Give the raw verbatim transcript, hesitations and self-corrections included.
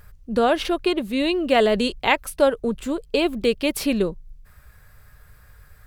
দর্শকের viewing gallery এক স্তর উঁচু এফ ডেকে ছিল।